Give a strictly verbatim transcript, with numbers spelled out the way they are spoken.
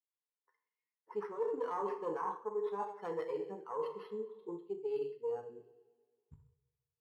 Sie sollten aus der Nachkommenschaft seiner Eltern ausgesucht und gewählt werden.